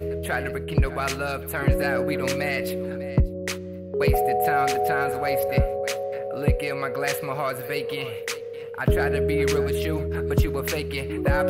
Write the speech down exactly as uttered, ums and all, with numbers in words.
Try to rekindle our love, turns out we don't match. Wasted time, the time's wasted. Liquor in my glass, my heart's vacant. I try to be real with you, but you were faking.